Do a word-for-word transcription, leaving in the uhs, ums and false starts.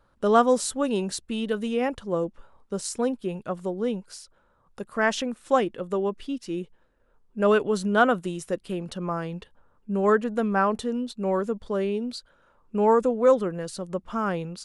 The level swinging speed of the antelope, the slinking of the lynx, the crashing flight of the wapiti. No, it was none of these that came to mind, nor did the mountains, nor the plains, nor the wilderness of the pines,